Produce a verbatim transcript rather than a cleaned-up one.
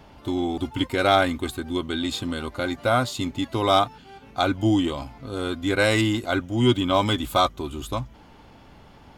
tu duplicherai in queste due bellissime località, si intitola Al Buio, eh, direi Al Buio di nome di fatto, giusto?